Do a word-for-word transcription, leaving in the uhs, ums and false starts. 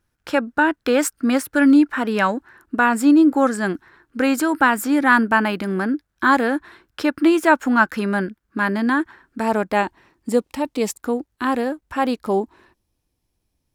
खेबबा test मेचफोरनि फारिआव बाजिनि गरजों ब्रैजौ बाजि रान बानायदोंमोन आरो खेबनै जाफुङाखैमोन मानोना भारतआ जोबथा टेस्टखौ आरो फारिखौ